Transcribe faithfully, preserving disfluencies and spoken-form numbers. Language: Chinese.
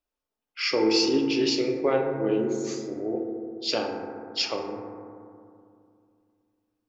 首席执行官为符展成。